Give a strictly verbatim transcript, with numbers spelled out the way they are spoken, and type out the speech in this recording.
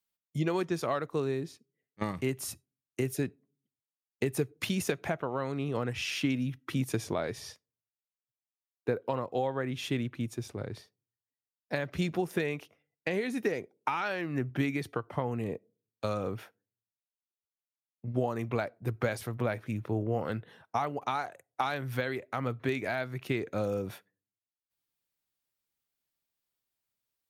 You know what this article is? Uh. It's it's a it's a piece of pepperoni on a shitty pizza slice. That on an already shitty pizza slice. And people think, and here's the thing, I'm the biggest proponent of wanting black the best for black people, wanting I I I'm very I'm a big advocate of